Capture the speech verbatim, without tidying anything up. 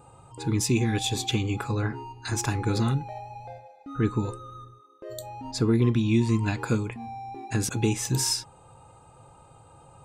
So we can see here it's just changing color as time goes on. Pretty cool. So we're going to be using that code as a basis